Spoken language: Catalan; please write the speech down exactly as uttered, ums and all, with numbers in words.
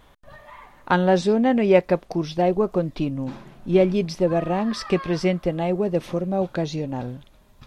En la zona no hi ha cap curs d'aigua continu, hi ha llits de barrancs que presenten aigua de forma ocasional.